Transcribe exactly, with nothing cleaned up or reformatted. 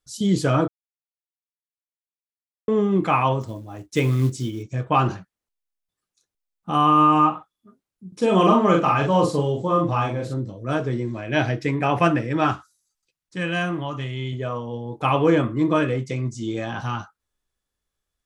思想、宗教同埋政治嘅關係。啊，即係我諗我哋大多數福音派嘅信徒咧，就認為咧係政教分離啊嘛。即係咧，我哋又教會又唔應該理政治嘅嚇。